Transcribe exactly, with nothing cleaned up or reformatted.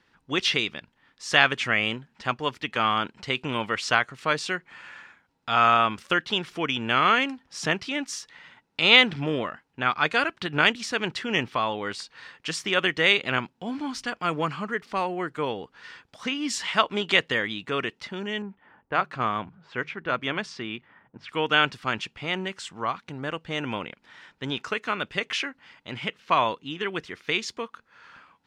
Witch Haven, Savage Reign, Temple of Dagon, taking over Sacrificer, um, thirteen forty-nine, Sentience, and more. Now, I got up to ninety-seven tune-in followers just the other day, and I'm almost at my one hundred follower goal. Please help me get there. You go to tune in dot com, search for W M S C, and scroll down to find Japan Nick's Rock and Metal Pandemonium. Then you click on the picture and hit follow either with your Facebook